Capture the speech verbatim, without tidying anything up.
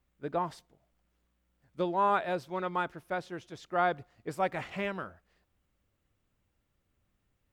the gospel. The law, as one of my professors described, is like a hammer.